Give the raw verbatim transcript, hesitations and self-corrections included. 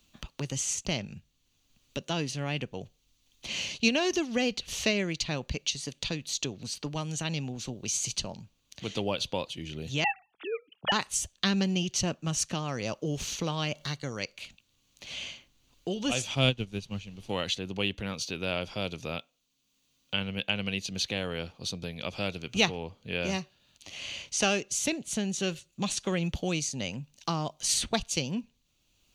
with a stem, but those are edible. You know the red fairy tale pictures of toadstools, the ones animals always sit on? With the white spots, usually. Yeah. That's Amanita muscaria, or fly agaric. All the I've heard of this mushroom before, actually. The way you pronounced it there, I've heard of that. Anim- Amanita muscaria or something. I've heard of it before. Yeah. Yeah. yeah. So symptoms of muscarine poisoning are sweating,